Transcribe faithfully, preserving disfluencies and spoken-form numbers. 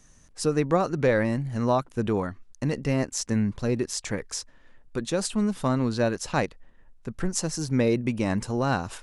So they brought the bear in and locked the door, and it danced and played its tricks. But just when the fun was at its height, the princess's maid began to laugh.